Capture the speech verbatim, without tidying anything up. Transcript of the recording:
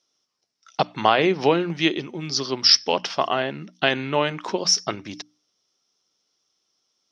Ab Mai wollen wir in unserem Sportverein einen neuen Kurs anbieten.